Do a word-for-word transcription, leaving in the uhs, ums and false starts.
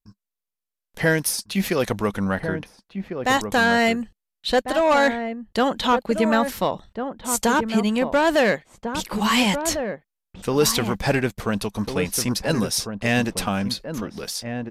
Parents, do you feel like a broken record? Parents, do you feel like Bath a broken time. Record? Shut Bath the door. Time. Don't talk Shut with your door. Mouth full. Don't talk Stop with your hitting mouth your brother. Stop Be quiet. Be the list quiet. Of repetitive parental complaints seems endless and at times fruitless. And